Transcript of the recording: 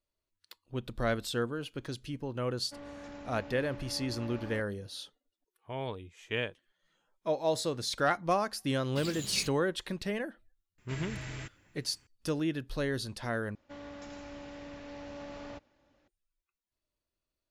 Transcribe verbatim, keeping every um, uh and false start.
with the private servers because people noticed uh, dead N P Cs in looted areas. Holy shit. Oh, also the scrap box, the unlimited storage container. Mm-hmm. It's deleted players' entire...